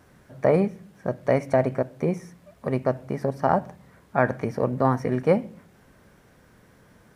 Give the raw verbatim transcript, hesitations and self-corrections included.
सत्ताईस, सत्ताईस चार इकतीस और इकतीस और सात अड़तीस और दो हासिल के